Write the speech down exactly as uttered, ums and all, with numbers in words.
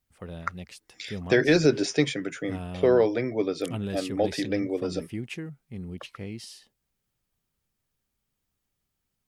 for the next few months. There is a distinction between um, plurilingualism and multilingualism. From the future, in which case